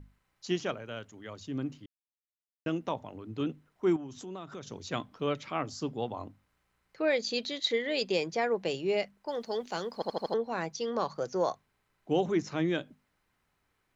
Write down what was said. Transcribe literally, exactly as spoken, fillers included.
接下来的主要新闻题：将到访伦敦，会晤苏纳克首相和查尔斯国王。土耳其支持瑞典加入北约，共同反恐深化经贸合作。国会参院